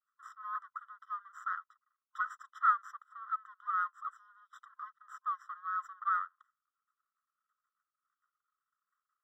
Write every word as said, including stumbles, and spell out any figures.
Smart couldn't come in sight. Just a chance at four hundred yards as he reached an open space on rising ground.